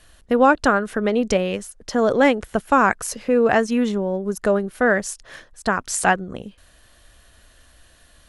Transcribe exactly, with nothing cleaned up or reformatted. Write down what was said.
They walked on for many days, till at length the fox, who, as usual, was going first, stopped suddenly.